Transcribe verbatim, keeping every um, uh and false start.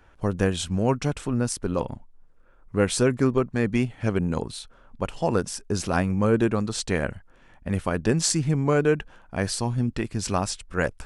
for there is more dreadfulness below. Where Sir Gilbert may be, heaven knows, but Hollins is lying murdered on the stair, and if I didn't see him murdered, I saw him take his last breath.